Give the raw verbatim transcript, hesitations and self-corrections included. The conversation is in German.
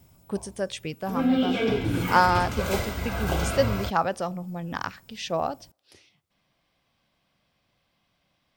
kurze Zeit später haben wir dann äh, die Produkte gelistet und ich habe jetzt auch nochmal nachgeschaut.